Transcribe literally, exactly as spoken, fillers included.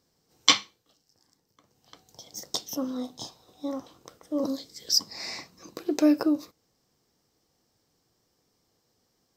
Just keeps on like, you know, put it like this and put it back over.